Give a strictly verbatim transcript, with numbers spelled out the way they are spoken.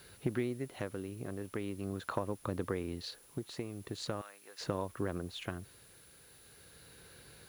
He breathed heavily, and his breathing was caught up by the breeze, which seemed to sigh a soft remonstrance.